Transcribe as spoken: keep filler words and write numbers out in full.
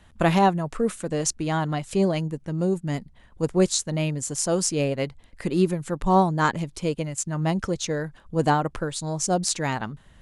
but I have no proof for this beyond my feeling that the movement with which the name is associated could even for Paul not have taken its nomenclature without a personal substratum.